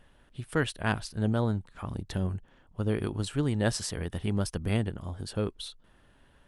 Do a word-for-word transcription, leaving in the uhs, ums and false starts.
He first asked in a melancholy tone whether it was really necessary that he must abandon all his hopes.